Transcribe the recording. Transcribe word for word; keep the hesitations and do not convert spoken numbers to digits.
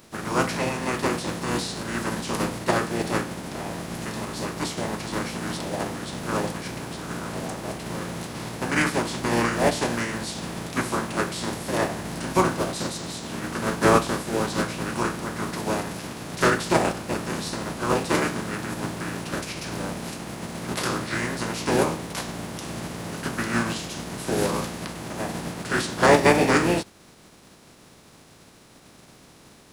electron atoms like this, and even sort of dipole type uh, atoms like this one, which is actually used in a lot of these barrel initiatives that we're hearing a lot about today. And linear flexibility also means different types of um, inputting processes. So you can have Gaussian four is actually a great printer to run text dot like this in a barrel type, and maybe it would be attached to a, to a pair of jeans in a store. It could be used for um, tracing crowd level labels.